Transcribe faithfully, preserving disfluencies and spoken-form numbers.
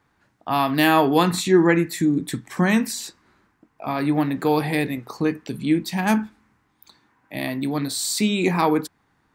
Um, now, once you're ready to, to print, uh, you want to go ahead and click the View tab, and you want to see how it's